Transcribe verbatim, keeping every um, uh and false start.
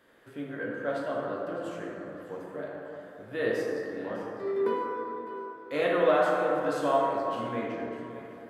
finger and press down on the third string of the fourth fret. This is E one. And our last chord for the song is G major.